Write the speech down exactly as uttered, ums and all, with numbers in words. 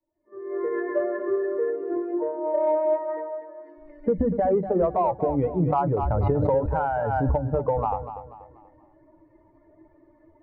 这次嘉义社邀到丰原一八九抢先收看失控特工啦。